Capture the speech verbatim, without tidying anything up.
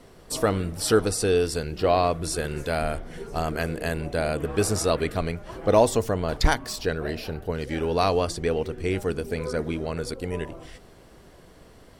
from services and jobs and uh, um, and and uh, the businesses that will be coming, but also from a tax generation point of view to allow us to be able to pay for the things that we want as a community.